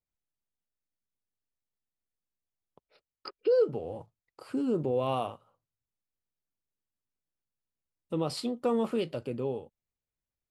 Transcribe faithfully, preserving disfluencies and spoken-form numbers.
空母空母は、まあ、新艦は増えたけど、